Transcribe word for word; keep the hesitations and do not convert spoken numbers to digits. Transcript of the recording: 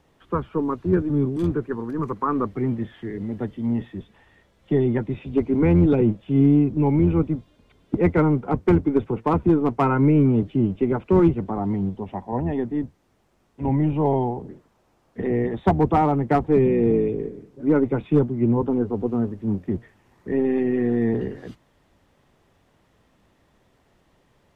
στα σωματεία δημιουργούν τέτοια προβλήματα πάντα πριν τις μετακινήσεις. Και για τη συγκεκριμένη λαϊκή νομίζω ότι έκαναν απέλπιδες προσπάθειες να παραμείνει εκεί. Και γι' αυτό είχε παραμείνει τόσα χρόνια, γιατί νομίζω ε, σαμποτάρανε κάθε διαδικασία που γινόταν για το πότε να επικοινωνηθεί. Ε,